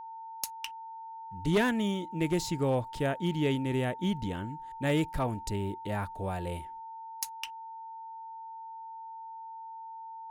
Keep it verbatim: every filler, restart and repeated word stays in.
Diani nĩ gĩcigo kĩa iria-inĩ rĩa Indian na ĩ kaunti ya Kwale.